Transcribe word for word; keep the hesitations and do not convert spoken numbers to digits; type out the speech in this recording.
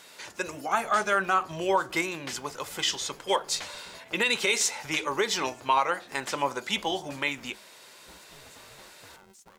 then why are there not more games with official support? In any case, the original modder and some of the people who made the